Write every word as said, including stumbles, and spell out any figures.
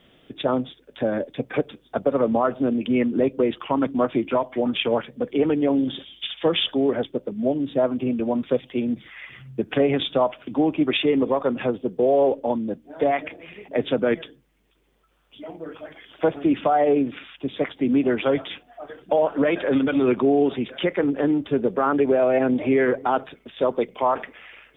the chance to, to put a bit of a margin in the game. Likewise, Cormac Murphy dropped one short, but Eamon Young's first score has put them one seventeen to one fifteen. The play has stopped. The goalkeeper Shane McGuckin has the ball on the deck. It's about fifty-five to sixty metres out, all, right in the middle of the goals. He's kicking into the Brandywell end here at Celtic Park.